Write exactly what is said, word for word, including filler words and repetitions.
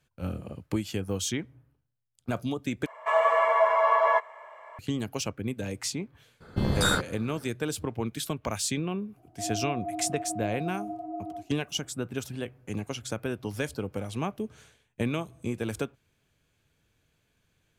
που είχε δώσει. Να πούμε ότι υπήρχε το χίλια εννιακόσια πενήντα έξι, ενώ διετέλεσε προπονητής των Πρασίνων τη σεζόν εξήντα εξήντα ένα, από το χίλια εννιακόσια εξήντα τρία στο χίλια εννιακόσια εξήντα πέντε το δεύτερο πέρασμά του, ενώ η τελευταία